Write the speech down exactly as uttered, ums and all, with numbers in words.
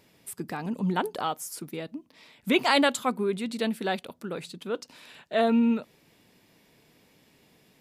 gegangen, um Landarzt zu werden, wegen einer Tragödie, die dann vielleicht auch beleuchtet wird. Ähm,